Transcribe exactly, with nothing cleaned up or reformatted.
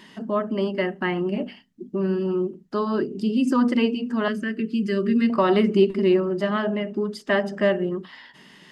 Afford नहीं कर पाएंगे। उम, तो यही सोच रही थी थोड़ा सा, क्योंकि जो भी मैं कॉलेज देख रही हूँ, जहाँ मैं पूछताछ कर रही हूँ,